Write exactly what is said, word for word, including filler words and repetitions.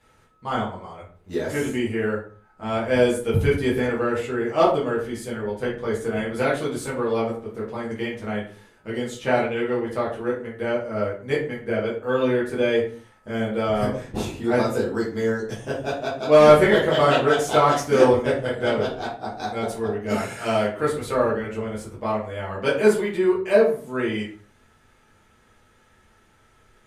my alma mater. Yes. Good to be here. Uh, as the fiftieth anniversary of the Murphy Center will take place tonight. It was actually December eleventh, but they're playing the game tonight against Chattanooga. We talked to Rick McDev- uh, Nick McDevitt earlier today. And uh, you were about to say Rick Merritt. Well, I think I combined Rick Stockstill and Nick McDevitt. That's where we got. Uh, Chris Massaro are going to join us at the bottom of the hour. But as we do every